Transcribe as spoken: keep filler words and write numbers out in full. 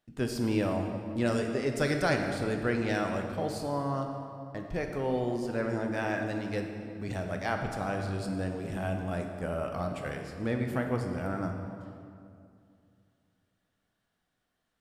this meal, you know, it's like a diner, so they bring you out like coleslaw and pickles and everything like that, and then you get, we had like appetizers, and then we had like uh, entrees. Maybe Frank wasn't there, I don't know.